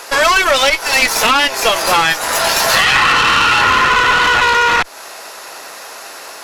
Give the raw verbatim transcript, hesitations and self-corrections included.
I really relate to these signs sometimes.